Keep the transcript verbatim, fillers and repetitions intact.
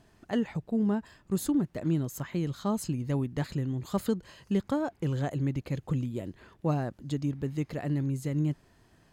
الحكومة رسوم التأمين الصحي الخاص لذوي الدخل المنخفض لقاء إلغاء الميديكير كليا. وجدير بالذكر أن ميزانية